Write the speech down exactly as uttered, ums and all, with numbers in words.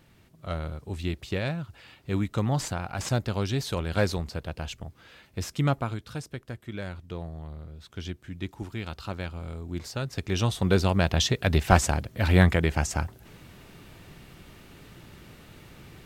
euh, aux vieilles pierres et où il commence à, à s'interroger sur les raisons de cet attachement. Et ce qui m'a paru très spectaculaire dans euh, ce que j'ai pu découvrir à travers euh, Wilson, c'est que les gens sont désormais attachés à des façades, et rien qu'à des façades.